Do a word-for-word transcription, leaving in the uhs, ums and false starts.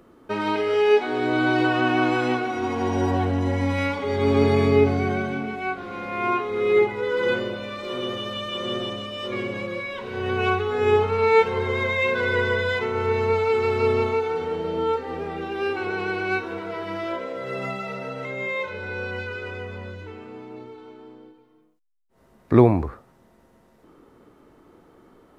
Plumb.